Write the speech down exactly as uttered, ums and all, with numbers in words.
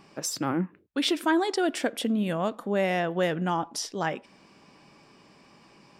snow. We should finally do a trip to New York where we're not like